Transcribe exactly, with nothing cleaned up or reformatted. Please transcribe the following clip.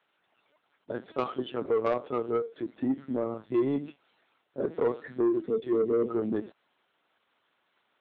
Als fachlicher Berater wirkt sie Dietmar Heeg, als ausgebildeter Theologe mit.